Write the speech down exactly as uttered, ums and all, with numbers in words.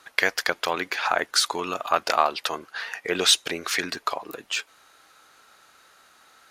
Marquette Catholic High School ad Alton e lo Springfield College.